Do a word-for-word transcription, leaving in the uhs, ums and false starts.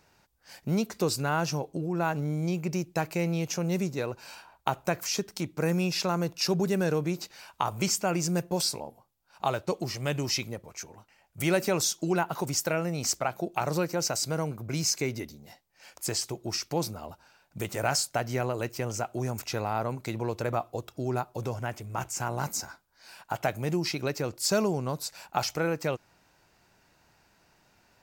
Nikto z nášho úla nikdy také niečo nevidel a tak všetky premýšľame, čo budeme robiť a vyslali sme poslov. Ale to už medúšik nepočul. Vyletel z úla ako vystrelený z prachu a rozletel sa smerom k blízkej dedine. Cestu už poznal, veď raz tadiaľ letel za ujom včelárom, keď bolo treba od úla odohnať maca Laca. A tak medúšik letel celú noc, až preletel